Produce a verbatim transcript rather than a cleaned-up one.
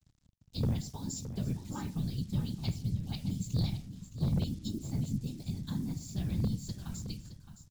In response, the reply from the attorney has been widely slammed, being insensitive and unnecessarily sarcastic.